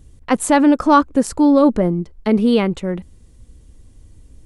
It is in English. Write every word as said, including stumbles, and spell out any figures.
At seven o'clock the school opened, and he entered.